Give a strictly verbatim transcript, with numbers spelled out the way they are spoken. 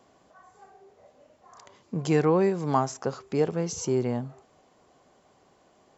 герои в масках первая серия